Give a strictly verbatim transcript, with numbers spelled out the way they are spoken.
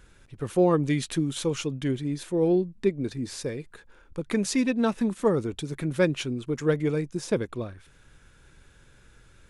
He performed these two social duties for old dignity's sake, but conceded nothing further to the conventions which regulate the civic life.